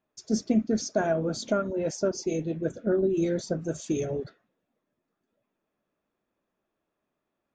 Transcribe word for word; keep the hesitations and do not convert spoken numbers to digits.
This distinctive style was strongly associated with early years of the field.